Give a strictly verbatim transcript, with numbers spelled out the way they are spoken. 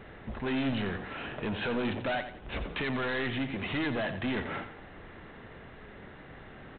please, or in some of these back timber areas, you can hear that deer.